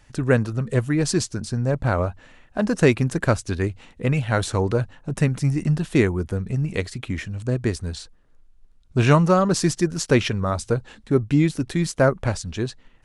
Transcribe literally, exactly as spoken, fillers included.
to render them every assistance in their power, and to take into custody any householder attempting to interfere with them in the execution of their business. The gendarme assisted the station-master to abuse the two stout passengers,